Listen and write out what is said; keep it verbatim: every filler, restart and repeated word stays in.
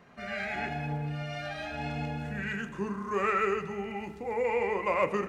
Chi creduto l'aver